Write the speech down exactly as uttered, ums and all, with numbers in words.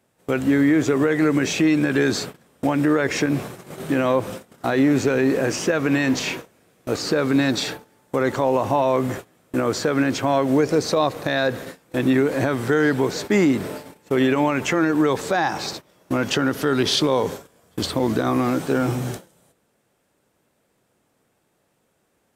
but you use a regular machine that is one direction. You know, I use a, a seven inch, a seven inch, what I call a hog, you know, seven inch hog with a soft pad, and you have variable speed. So you don't want to turn it real fast. You want to turn it fairly slow. Just hold down on it there.